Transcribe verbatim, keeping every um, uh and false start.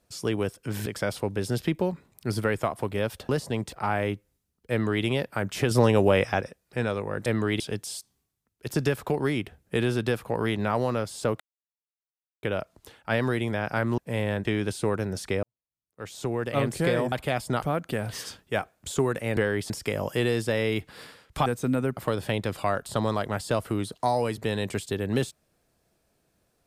with successful business people. It was a very thoughtful gift. Listening to, I am reading it. I'm chiseling away at it. In other words, I'm reading. It's, it's a difficult read. It is a difficult read, and I want to soak it up. I am reading that. I'm and do the Sword and the Scale, or Sword and okay. Scale podcast, not podcast. Yeah, Sword and Very Scale. It is a podcast that's another for the faint of heart. Someone like myself who's always been interested in mystery.